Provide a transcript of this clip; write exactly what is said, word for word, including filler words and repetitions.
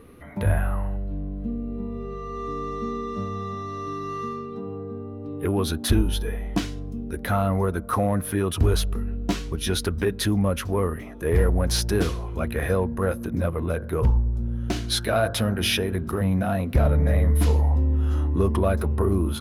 down. It was a Tuesday, the kind where the cornfields whispered. With just a bit too much worry, the air went still, like a held breath that never let go. Sky turned a shade of green I ain't got a name for. Looked like a bruise